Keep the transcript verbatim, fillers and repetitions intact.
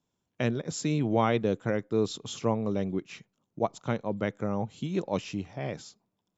And let's see why the character's strong language, what kind of background he or she has.